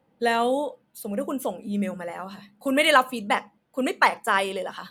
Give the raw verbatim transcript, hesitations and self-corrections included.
แล้วสมมุติถ้าคุณส่งอีเมลมาแล้วอะค่ะ คุณไม่ได้รับฟีดแบ็ก คุณไม่แปลกใจเลยเหรอคะ?